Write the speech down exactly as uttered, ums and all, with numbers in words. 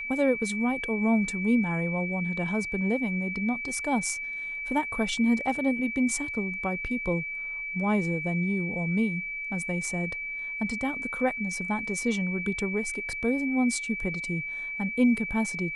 Whether it was right or wrong to remarry while one had a husband living they did not discuss, for that question had evidently been settled by people, wiser than you or me, as they said, and to doubt the correctness of that decision would be to risk exposing one's stupidity and incapacity